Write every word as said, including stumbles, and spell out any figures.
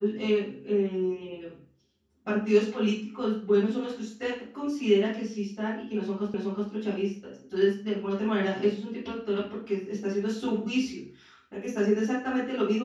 eh, eh, partidos políticos buenos son los que usted considera que sí están y que no son, no son castrochavistas. Entonces, de alguna otra manera, eso es un tipo de lectura porque está haciendo su juicio, o sea, que está haciendo exactamente lo mismo